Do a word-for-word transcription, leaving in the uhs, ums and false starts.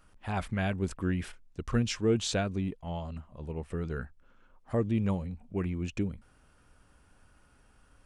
Half mad with grief, the prince rode sadly on a little further, hardly knowing what he was doing.